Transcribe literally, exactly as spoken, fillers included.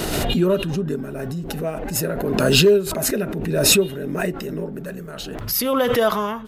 Il y aura toujours des maladies qui, va, qui sera contagieuse parce que la population vraiment est énorme dans les marchés. Sur le terrain,